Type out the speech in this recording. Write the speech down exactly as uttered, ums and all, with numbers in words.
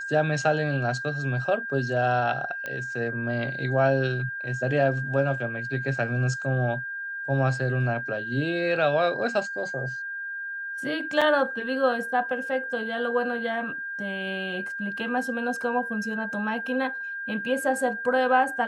ya me salen las cosas mejor, pues ya, este, me, igual estaría bueno que me expliques al menos cómo, cómo hacer una playera o, o esas cosas. Sí, claro, te digo, está perfecto. Ya lo bueno, ya te expliqué más o menos cómo funciona tu máquina. Empieza a hacer pruebas, tal